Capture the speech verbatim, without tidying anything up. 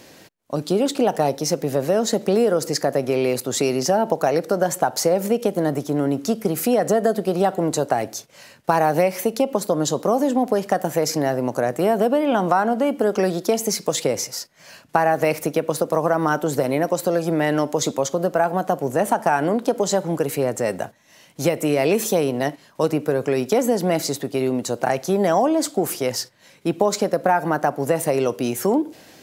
Ο κύριος Κυλακάκης επιβεβαίωσε πλήρως τις καταγγελίες του ΣΥΡΙΖΑ, αποκαλύπτοντας τα ψεύδη και την αντικοινωνική κρυφή ατζέντα του Κυριάκου Μητσοτάκη. Παραδέχθηκε πως το μεσοπρόθεσμο που έχει καταθέσει η Νέα Δημοκρατία δεν περιλαμβάνονται οι προεκλογικές της υποσχέσεις. Παραδέχτηκε πως το πρόγραμμά τους δεν είναι κοστολογημένο, πως υπόσχονται πράγματα που δεν θα κάνουν και πως έχουν κρυφή ατζέντα. Γιατί η αλήθεια είναι ότι οι προεκλογικές δεσμεύσεις του κυρίου Μητσοτάκη είναι όλες κούφιες. Υπόσχεται πράγματα που δεν θα υλοποιηθούν